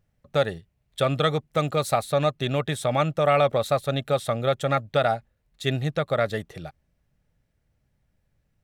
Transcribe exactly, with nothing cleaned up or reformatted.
ମତରେ, ଚନ୍ଦ୍ରଗୁପ୍ତଙ୍କ ଶାସନ ତିନୋଟି ସମାନ୍ତରାଳ ପ୍ରଶାସନିକ ସଂରଚନା ଦ୍ୱାରା ଚିହ୍ନିତ କରାଯାଇଥିଲା ।